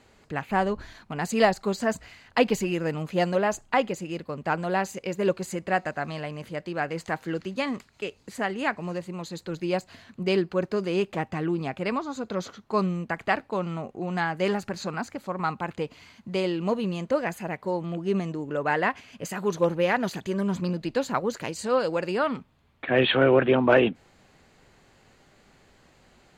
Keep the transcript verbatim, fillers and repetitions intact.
desplazado. Bueno, así las cosas, hay que seguir denunciándolas, hay que seguir contándolas. Es de lo que se trata también la iniciativa de esta flotilla que salía, como decimos estos días, del puerto de Cataluña. Queremos nosotros contactar con una de las personas que forman parte del movimiento Gasarako Mugimendu Globala. Es Agus Gorbea, nos atiende unos minutitos. Agus, kaixo, eguerdion. Kaixo, eguerdion, bai.